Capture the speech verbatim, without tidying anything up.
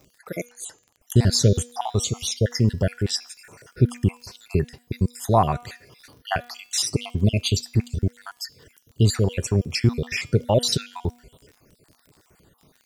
Great. Yeah, so I was restricting the batteries could be used in flock that stand not just Israelite or Jewish, but also